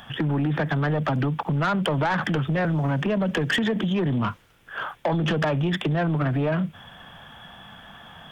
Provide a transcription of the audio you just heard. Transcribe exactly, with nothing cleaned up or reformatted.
στη Βουλή, στα κανάλια παντού, κουνάνε το δάχτυλο στη Νέα Δημοκρατία με το εξής επιχείρημα. Ο Μητσοτάκης και η Νέα Δημοκρατία